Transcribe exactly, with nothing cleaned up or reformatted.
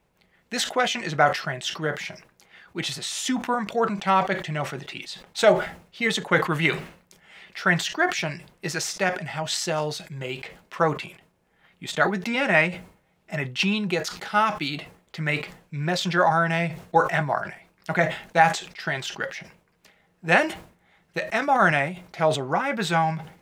This question is about transcription, which is a super important topic to know for the T's. So here's a quick review. Transcription is a step in how cells make protein. You start with D N A, and a gene gets copied to make messenger R N A or mRNA. Okay, that's transcription. Then the mRNA tells a ribosome